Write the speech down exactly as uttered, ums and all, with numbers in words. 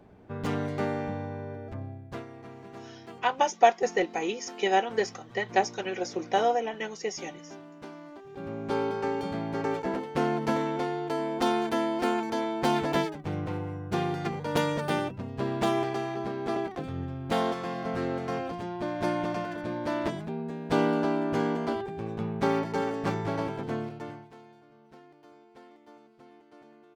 Ambas partes del país quedaron descontentas con el resultado de las negociaciones.